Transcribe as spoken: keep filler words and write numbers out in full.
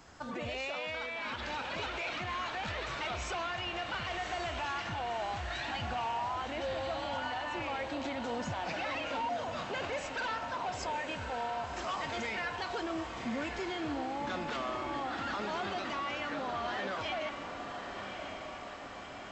Hindi, grabe. I'm sorry, napakala talaga ako. My God. Miss ko ka muna. Si Mark yung pinag-uusapan. Na-distract ako. Sorry po. Na-distract ako nung birthday mo. Ganda. Ang ganda.